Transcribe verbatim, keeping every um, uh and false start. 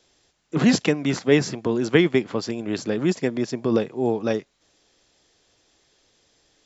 Risk can be very simple. It's very vague for saying risk. Like risk can be simple, like oh, like